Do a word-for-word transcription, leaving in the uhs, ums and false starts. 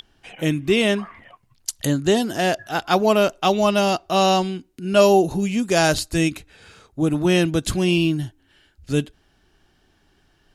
And then, and then uh, I want to, I want to um, know who you guys think would win between the